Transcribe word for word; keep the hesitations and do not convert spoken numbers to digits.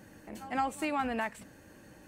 And I'll see you on the next